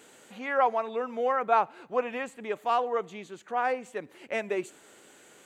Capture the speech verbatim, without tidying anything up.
Here, I want to learn more about what it is to be a follower of Jesus Christ, and, and they